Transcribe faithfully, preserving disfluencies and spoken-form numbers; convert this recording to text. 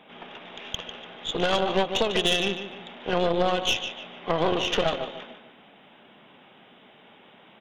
So now we're going to plug it in and we'll watch our hose travel.